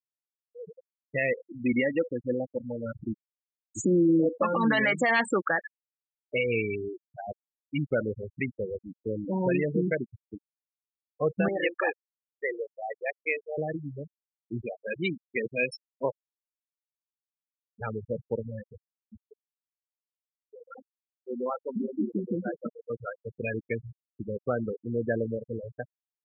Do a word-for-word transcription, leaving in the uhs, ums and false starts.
Eh, diría yo que esa es la forma más rica. Sí, o cuando le echan azúcar. Eh, y cuando se frita, así con sal y azúcar. O también pues, se le raya queso a la harina y se hace allí, que esa es oh, la mejor forma de hacer. Uno va a comer y uno va a traer queso, sino cuando uno ya lo muerde la boca.